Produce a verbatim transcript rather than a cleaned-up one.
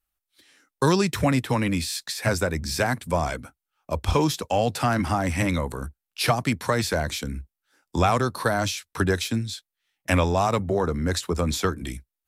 Early twenty twenty-six has that exact vibe. A post-all-time high hangover, choppy price action, louder crash predictions, and a lot of boredom mixed with uncertainty.